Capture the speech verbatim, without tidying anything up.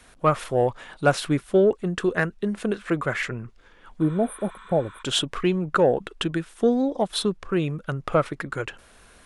Wherefore, lest we fall into an infinite regression, we must acknowledge the Supreme God to be full of supreme and perfect good.